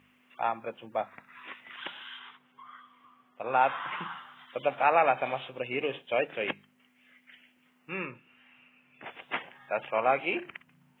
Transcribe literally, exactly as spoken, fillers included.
Kampret sumpah. Telat. Tetap kalah lah sama superhero coy coy. Hmm. Kita scroll lagi.